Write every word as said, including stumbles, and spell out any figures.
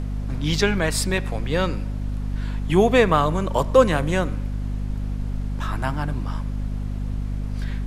이 절 말씀에 보면 욥의 마음은 어떠냐면 반항하는 마음.